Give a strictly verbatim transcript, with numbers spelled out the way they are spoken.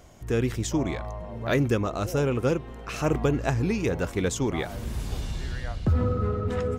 تاريخ سوريا عندما أثار الغرب حرباً أهلية داخل سوريا.